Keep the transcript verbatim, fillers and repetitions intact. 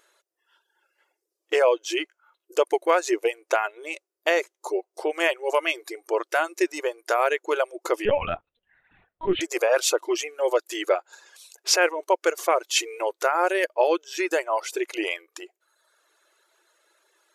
E oggi, dopo quasi vent'anni, ecco come è nuovamente importante diventare quella mucca viola. Così diversa, così innovativa. Serve un po' per farci notare oggi dai nostri clienti.